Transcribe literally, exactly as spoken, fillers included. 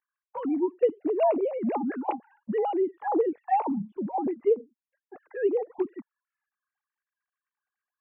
Hollywood Festival il y a énormément. D'ailleurs, les salles, elles ferment souvent l'été parce qu'il y a trop de